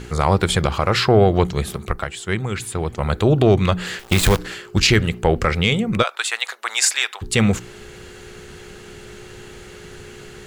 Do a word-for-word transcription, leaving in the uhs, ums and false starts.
Зал — это всегда хорошо, вот вы прокачиваете свои мышцы, вот вам это удобно. Есть вот учебник по упражнениям, да, то есть они как бы несли эту тему в